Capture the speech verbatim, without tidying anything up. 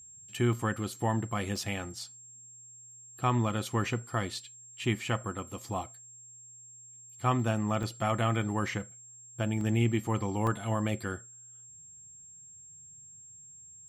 too, for it was formed by his hands. Come, let us worship Christ, chief shepherd of the flock. Come then, let us bow down and worship, bending the knee before the Lord our Maker.